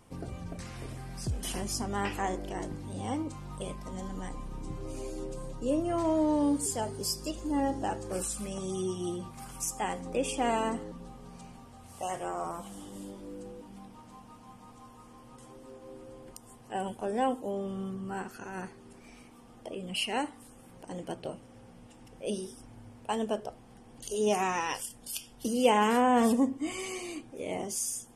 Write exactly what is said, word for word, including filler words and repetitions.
So, siya sa mga kalat-kalat. Ayan. Ito na naman. Yan yung selfie-stick na. Tapos, may stante siya. Pero, alam ko lang kung makatayo na siya. Paano ba to? Eh, paano ba to? Yan. Yan. Yes.